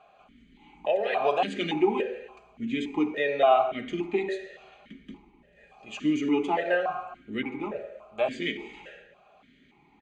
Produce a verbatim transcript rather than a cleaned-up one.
All right, well, that's going to do it. We just put in uh, our toothpicks. The screws are real tight now. We're ready to go. That's it.